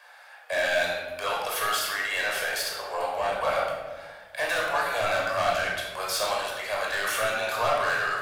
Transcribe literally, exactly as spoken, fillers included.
and built the first three D interface to the World Wide Web. Ended up working on that project with someone who's become a dear friend and collaborator